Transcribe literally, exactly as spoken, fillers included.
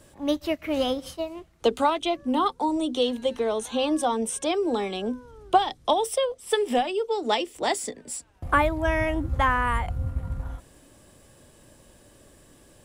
make your creation. The project not only gave the girls hands-on STEM learning, but also some valuable life lessons. I learned that